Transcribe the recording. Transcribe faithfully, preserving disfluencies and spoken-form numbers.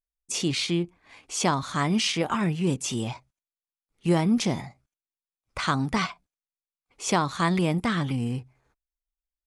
弃师，小寒十二月节。元稹，唐代。小寒连大吕。